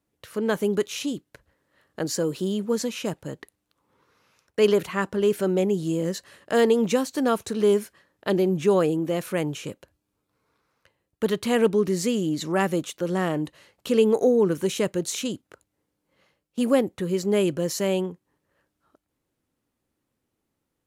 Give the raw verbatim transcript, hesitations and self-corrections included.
for nothing but sheep, and so he was a shepherd. They lived happily for many years, earning just enough to live and enjoying their friendship. But a terrible disease ravaged the land, killing all of the shepherd's sheep. He went to his neighbour, saying,